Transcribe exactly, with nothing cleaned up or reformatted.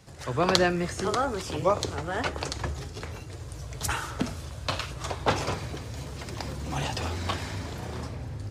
Au revoir madame, merci. Au revoir monsieur. Au revoir. Au revoir. Bon, allez à toi.